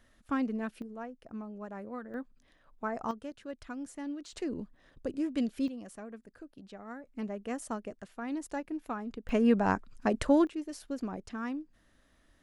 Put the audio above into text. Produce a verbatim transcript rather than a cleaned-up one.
find enough you like among what I order, why, I'll get you a tongue sandwich too. But you've been feeding us out of the cookie jar, and I guess I'll get the finest I can find to pay you back. I told you this was my time.